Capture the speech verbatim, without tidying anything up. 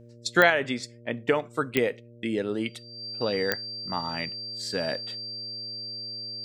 strategies, and don't forget the elite player mindset.